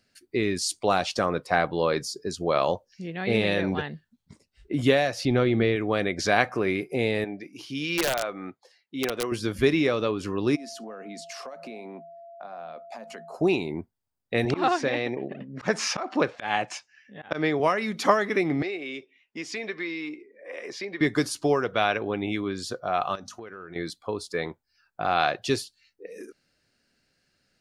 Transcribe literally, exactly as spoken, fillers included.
is splashed down the tabloids as well. You know, you and, made it when. Yes, you know, you made it when exactly. And he, um, you know, there was a video that was released where he's trucking uh, Patrick Queen, and he was oh, saying, yeah. "What's up with that? Yeah. I mean, why are you targeting me?" He seemed to be seemed to be a good sport about it when he was uh, on Twitter and he was posting. Uh, just